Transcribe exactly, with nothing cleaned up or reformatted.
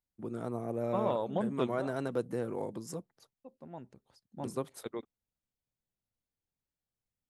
بناء على اه مهمة منطق معينة بقى. انا بديها له. اه بالظبط. بالظبط، منطق منطق بالظبط. حلو.